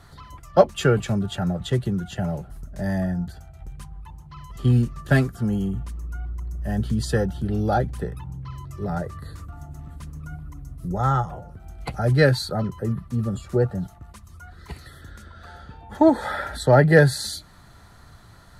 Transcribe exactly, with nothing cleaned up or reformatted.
Upchurch on the channel, checking the channel, and he thanked me and he said he liked it. Like, wow. I guess I'm even sweating. Whew. So I guess